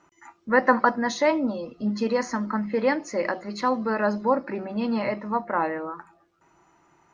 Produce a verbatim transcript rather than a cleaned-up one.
В этом отношении интересам Конференции отвечал бы разбор применения этого правила.